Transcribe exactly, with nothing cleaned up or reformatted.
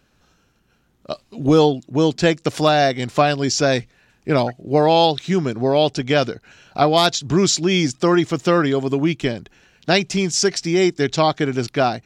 uh, will will take the flag and finally say, you know, we're all human. We're all together. I watched Bruce Lee's thirty for thirty over the weekend. nineteen sixty-eight, they're talking to this guy.